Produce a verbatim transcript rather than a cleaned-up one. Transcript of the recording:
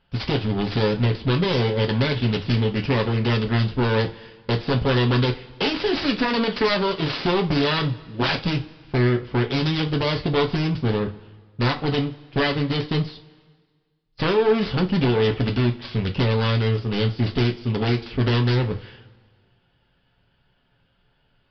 The schedule is uh, next Monday. I'd imagine the team will be traveling down to Greensboro at some point on Monday. A C C tournament travel is so beyond wacky for, for any of the basketball teams that are not within driving distance. It's always hunky-dory for the Dukes and the Carolinas and the N C States and the Wakes for down there, but